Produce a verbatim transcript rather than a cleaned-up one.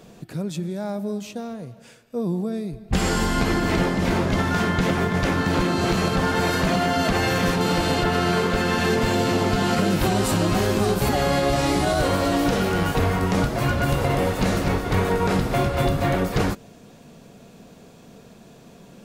The colors of your eye will shy away. And the voice of the wind will fade away.